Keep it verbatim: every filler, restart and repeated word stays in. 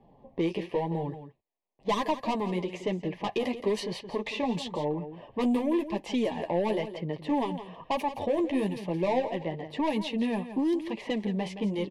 begge formål. Jakob kommer med et eksempel fra et af godsets produktionsskove, hvor nogle partier er overladt til naturen, og hvor krondyrene får lov at være naturingeniører uden for eksempel maskinel